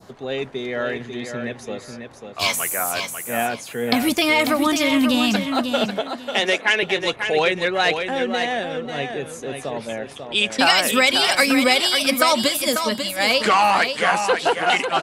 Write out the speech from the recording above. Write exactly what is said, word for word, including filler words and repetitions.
The Blade, they are introducing Nipsless. Nipsless. Oh my god, oh my god. Yeah, that's true. Everything I ever wanted in a game. And they kind of give LaCoy, and they're like, oh no, like it's it's all there. You guys ready? Are you ready? It's all business with me, right? God, yes.